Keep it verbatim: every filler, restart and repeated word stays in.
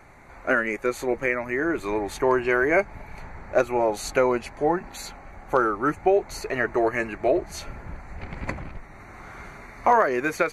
Underneath this little panel here is a little storage area, as well as stowage ports for your roof bolts and your door hinge bolts. Alright, this has